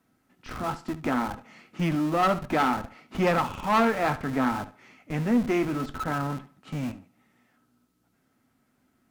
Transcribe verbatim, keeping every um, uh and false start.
trusted God. He loved God. He had a heart after God. And then David was crowned king.